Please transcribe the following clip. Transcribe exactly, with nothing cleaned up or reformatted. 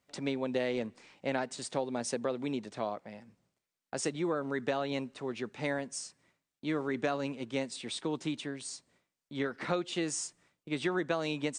to me one day, and, and I just told him, I said, brother, we need to talk, man. I said, you are in rebellion towards your parents. You are rebelling against your school teachers, your coaches, because you're rebelling against